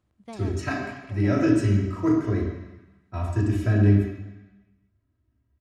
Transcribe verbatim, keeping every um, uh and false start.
to attack the other team quickly after defending